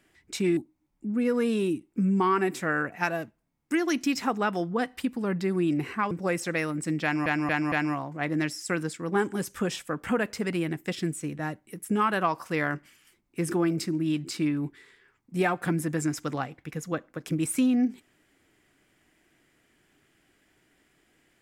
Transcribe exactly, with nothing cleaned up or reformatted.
to really monitor at a really detailed level what people are doing, how employee surveillance in general, general, general, general, right? And there's sort of this relentless push for productivity and efficiency that it's not at all clear is going to lead to the outcomes a business would like, because what, what can be seen